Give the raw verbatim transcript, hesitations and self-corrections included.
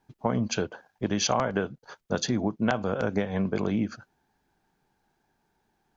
Pointed, he decided that he would never again believe.